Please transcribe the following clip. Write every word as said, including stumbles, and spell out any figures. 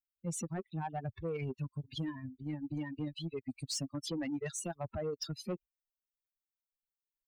Et c'est vrai que là, là, la plaie est encore bien, bien, bien, bien vive, et puis que le cinquantième anniversaire va pas être fait